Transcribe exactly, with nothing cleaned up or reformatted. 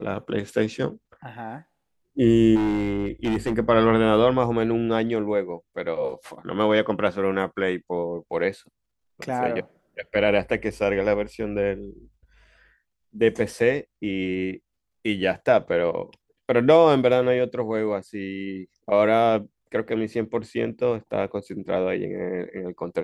la PlayStation. Ajá. Y, y dicen que para el ordenador más o menos un año luego, pero uf, no me voy a comprar solo una Play por, por eso. Entonces, yo Claro. esperaré hasta que salga la versión del, de P C y, y ya está, pero, pero no, en verdad no hay otro juego así. Ahora creo que mi cien por ciento está concentrado ahí en el, en el Counter